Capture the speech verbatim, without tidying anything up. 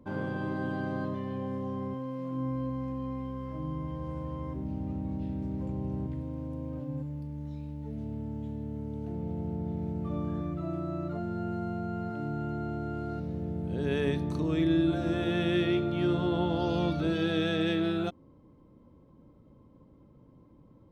Ecco il legno del